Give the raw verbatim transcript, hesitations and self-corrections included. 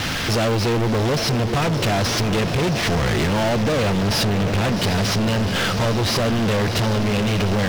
because I was able to listen to podcasts and get paid for it. You know, all day I'm listening to podcasts, and then all of a sudden they're telling me I need to wear